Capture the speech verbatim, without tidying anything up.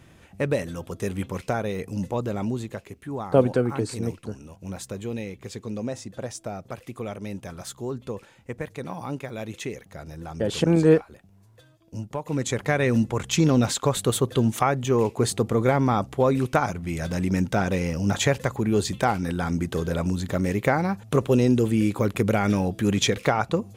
È bello potervi portare un po' della musica che più amo Toby, Toby, anche in autunno, una stagione che secondo me si presta particolarmente all'ascolto e perché no anche alla ricerca nell'ambito scende... musicale. Un po' come cercare un porcino nascosto sotto un faggio, questo programma può aiutarvi ad alimentare una certa curiosità nell'ambito della musica americana, proponendovi qualche brano più ricercato,